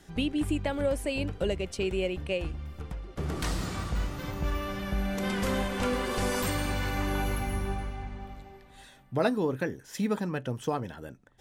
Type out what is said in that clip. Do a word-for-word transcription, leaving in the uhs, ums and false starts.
BBC தமிழோசையின் உலக செய்தி அறிக்கை. வழங்குவோர்கள் சீவகன் மற்றும் சுவாமிநாதன்.